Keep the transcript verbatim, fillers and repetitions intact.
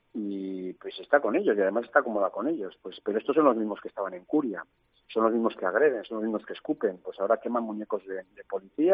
y pues está con ellos y además está cómoda con ellos. Pues pero estos son los mismos que estaban en Curia, son los mismos que agreden, son los mismos que escupen. Pues ahora queman muñecos de, de policía